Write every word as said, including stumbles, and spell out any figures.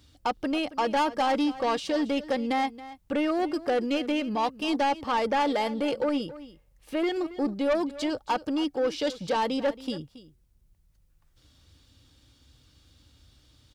अपने अदाकारी कौशल दे कन्नै प्रयोग करने दे मौकें दा फायदा लैंदे होई फिल्म उद्योग च अपनी कोशश जारी रक्खी।